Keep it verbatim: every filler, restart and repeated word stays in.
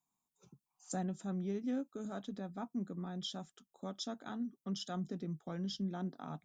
Seine Familie gehörte der Wappengemeinschaft Korczak an und stammte dem polnischen Landadel.